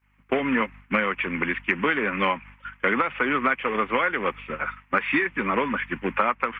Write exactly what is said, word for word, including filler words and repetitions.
помню, мы очень близки были, но когда Союз начал разваливаться, на съезде народных депутатов